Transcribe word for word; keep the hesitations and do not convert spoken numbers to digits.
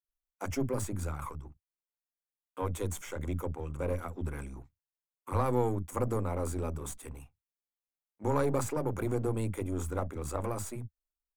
A čupla si k záchodu. Otec však vykopol dvere a udrel ju. Hlavou tvrdo narazila do steny. Bola iba slabo pri vedomí, keď ju zdrapil za vlasy